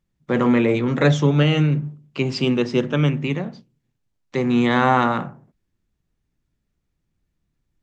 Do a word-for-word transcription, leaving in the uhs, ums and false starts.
pero me leí un resumen que sin decirte mentiras tenía